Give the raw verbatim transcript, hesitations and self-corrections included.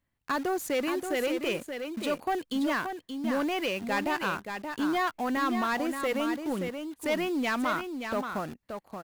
ᱟᱫᱚ ᱥᱮᱨᱮᱧ ᱥᱮᱨᱮᱧ ᱛᱮ ᱡᱚᱠᱷᱚᱱ ᱤᱧᱟᱹᱜ ᱢᱚᱱᱮᱨᱮ ᱜᱟᱰᱟᱜᱼᱟ, ᱤᱧᱟᱹᱜ ᱚᱱᱟ ᱢᱟᱨᱮ ᱥᱮᱨᱮᱧ ᱠᱩᱧ ᱥᱮᱨᱮᱧ ᱧᱟᱢᱟ ᱛᱚᱠᱷᱚᱱ